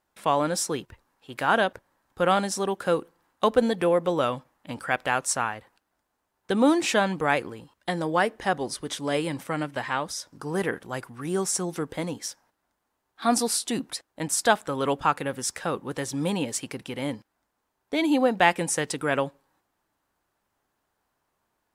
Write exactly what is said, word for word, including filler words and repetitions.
fallen asleep. He got up, put on his little coat, opened the door below, and crept outside. The moon shone brightly, and the white pebbles which lay in front of the house glittered like real silver pennies. Hansel stooped and stuffed the little pocket of his coat with as many as he could get in. Then he went back and said to Gretel,